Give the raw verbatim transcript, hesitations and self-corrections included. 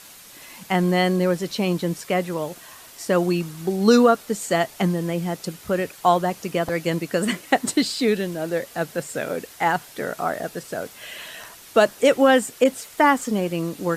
And then there was a change in schedule. So we blew up the set, and then they had to put it all back together again because they had to shoot another episode after our episode. But it was, it's fascinating working